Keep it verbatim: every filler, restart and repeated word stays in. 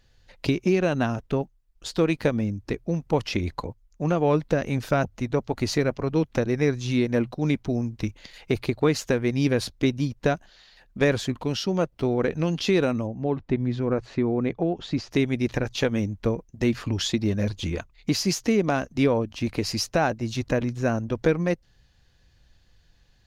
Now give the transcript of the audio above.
che era nato storicamente un po' cieco. Una volta, infatti, dopo che si era prodotta l'energia in alcuni punti e che questa veniva spedita verso il consumatore, non c'erano molte misurazioni o sistemi di tracciamento dei flussi di energia. Il sistema di oggi, che si sta digitalizzando, permette